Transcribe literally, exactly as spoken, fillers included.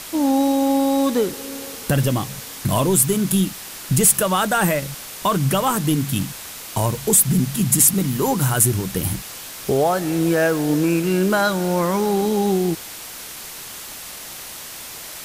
ऊद। तर्जमा, और उस दिन की जिसका वादा है, और गवाह दिन की, और उस दिन की जिसमें लोग हाजिर होते हैं। वल यौमिल मौऊद।